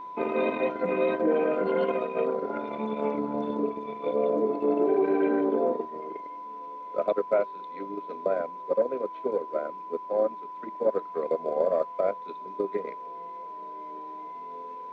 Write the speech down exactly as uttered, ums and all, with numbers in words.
The hunter passes ewes and lambs, but only mature rams with horns of three-quarter curl or more are classed as legal game.